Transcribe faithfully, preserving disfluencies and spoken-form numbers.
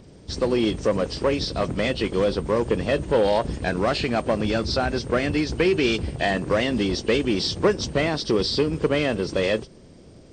The lead from a trace of Magic, who has a broken head pull, and rushing up on the outside is Brandy's Baby, and Brandy's Baby sprints past to assume command as they head